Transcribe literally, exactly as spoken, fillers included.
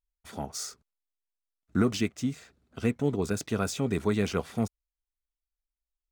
France. L'objectif, répondre aux aspirations des voyageurs français.